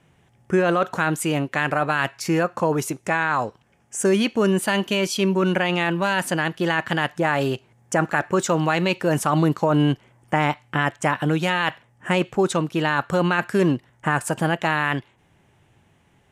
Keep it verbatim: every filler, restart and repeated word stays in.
เพื่อลดความเสี่ยงการระบาดเชื้อโควิด สิบเก้า สื่อญี่ปุ่นซังเกชินบุนรายงานว่าสนามกีฬาขนาดใหญ่จำกัดผู้ชมไว้ไม่เกิน สองหมื่น คนแต่อาจจะอนุญาตให้ผู้ชมกีฬาเพิ่มมากขึ้นหากสถานการณ์